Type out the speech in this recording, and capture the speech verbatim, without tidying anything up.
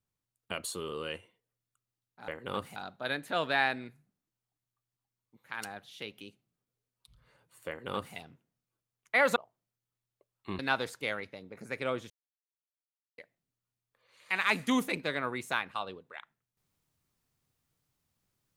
Absolutely. Uh, Fair enough. But, uh, but until then, kind of shaky. Fair enough. Him. Arizona. Hmm. Another scary thing because they could always just. And I do think they're going to re-sign Hollywood Brown.